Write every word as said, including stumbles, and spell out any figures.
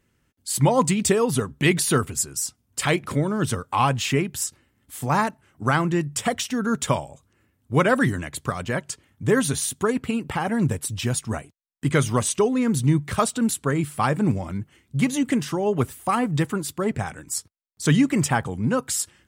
Small details are big surfaces. Tight corners are odd shapes. Flat, rounded, textured, or tall. Whatever your next project, there's a spray paint pattern that's just right. Because Rust-Oleum's new Custom Spray five in one gives you control with five different spray patterns. So you can tackle nooks,